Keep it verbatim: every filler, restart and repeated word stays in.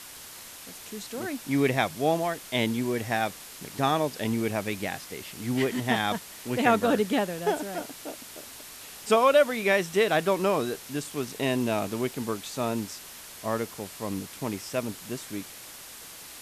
That's a true story. You would have Walmart, and you would have McDonald's, and you would have a gas station. You wouldn't have Wickenburg. They all go together, that's right. So whatever you guys did, I don't know. This was in uh, the Wickenburg Sun's article from the twenty-seventh this week.